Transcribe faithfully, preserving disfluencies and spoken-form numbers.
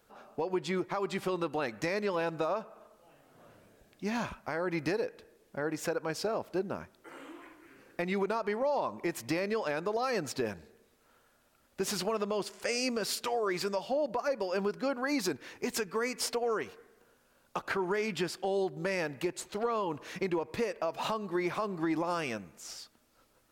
What would you, how would you fill in the blank? Daniel and the? Yeah, I already did it. I already said it myself, didn't I? And you would not be wrong. It's Daniel and the lion's den. This is one of the most famous stories in the whole Bible, and with good reason. It's a great story. A courageous old man gets thrown into a pit of hungry, hungry lions.